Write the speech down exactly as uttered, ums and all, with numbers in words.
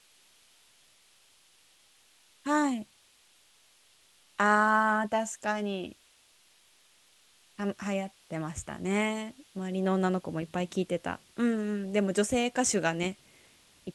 はい。ああ、確かに。は、流行ってましたね。周りの女の子もいっぱい聞いてた。うんうん。でも女性歌手がね、いっ